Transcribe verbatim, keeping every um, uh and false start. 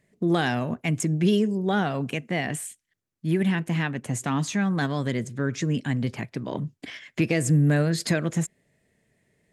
low. And to be low, get this, you would have to have a testosterone level that is virtually undetectable, because most total testosterone